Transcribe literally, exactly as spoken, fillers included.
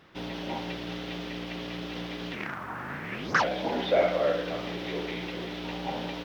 Sapphire.